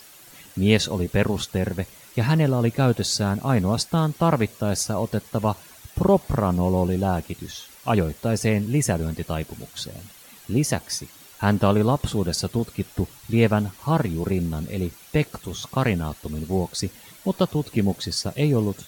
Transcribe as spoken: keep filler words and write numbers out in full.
Mies oli perusterve ja hänellä oli käytössään ainoastaan tarvittaessa otettava propranololilääkitys ajoittaiseen lisälyöntitaipumukseen. Lisäksi häntä oli lapsuudessa tutkittu lievän harjurinnan eli pectus carinatumin vuoksi, mutta tutkimuksissa ei ollut